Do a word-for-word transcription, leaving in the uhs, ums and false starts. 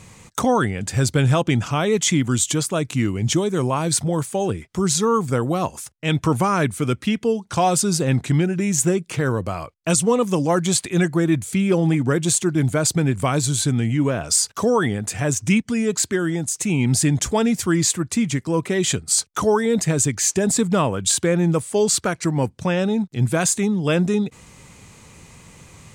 Corient has been helping high achievers just like you enjoy their lives more fully, preserve their wealth, and provide for the people, causes, and communities they care about. As one of the largest integrated fee-only registered investment advisors in the U S, Corient has deeply experienced teams in twenty-three strategic locations. Corient has extensive knowledge spanning the full spectrum of planning, investing, lending,